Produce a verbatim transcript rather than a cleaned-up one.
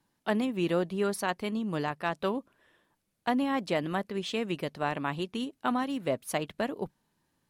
અને વિરોધીઓ સાથેની મુલાકાતો અને આ જનમત વિશે વિગતવાર માહિતી અમારી વેબસાઇટ પર